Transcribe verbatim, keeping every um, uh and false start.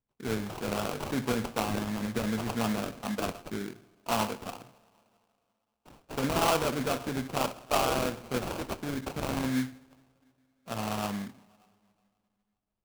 is uh, super exciting. I'm going to be going to come back to all the time. So now that we got to the top five, so six to ten, um,